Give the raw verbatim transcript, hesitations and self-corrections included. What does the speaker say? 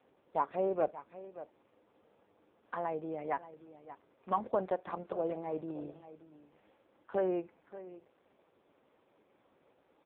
อยากให้แบบอยากให้แบบอะไรดีอะอยากน้องควรจะทำตัวยังไงดีเคยเคย